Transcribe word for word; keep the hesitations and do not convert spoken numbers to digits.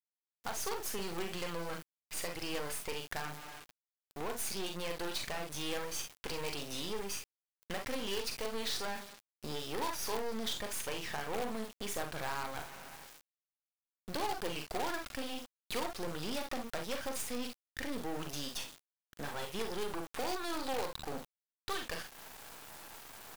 А солнце и выглянуло, согрело старика. Вот средняя дочка оделась, принарядилась, на крылечко вышла, ее солнышко в свои хоромы и забрало. Долго ли, коротко ли, теплым летом поехал старик рыбу удить. Наловил рыбы полную лодку, только